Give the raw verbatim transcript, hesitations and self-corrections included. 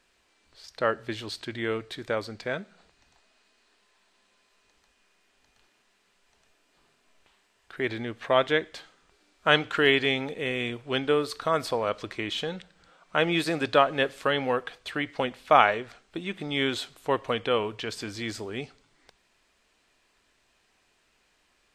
Start Visual Studio two thousand ten. Create a new project. I'm creating a Windows console application. I'm using the dot net Framework three point five, but you can use four point oh just as easily.